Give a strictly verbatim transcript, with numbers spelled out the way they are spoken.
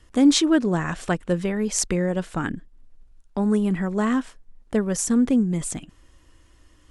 Then she would laugh like the very spirit of fun. Only in her laugh, there was something missing.